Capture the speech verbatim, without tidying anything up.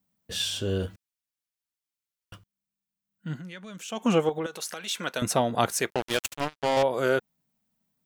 Wiesz, ja byłem w szoku, że w ogóle dostaliśmy tę całą akcję powietrzną, bo